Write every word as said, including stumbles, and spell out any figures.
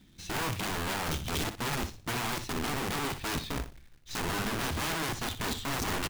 Se há violados digitais, para receber o benefício. Se não levarem essas pessoas ao